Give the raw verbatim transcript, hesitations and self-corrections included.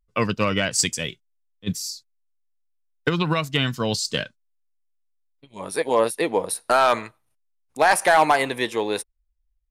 overthrow a guy at six eight. It's it was a rough game for old Stead. It was, it was, it was. Um, last guy on my individual list,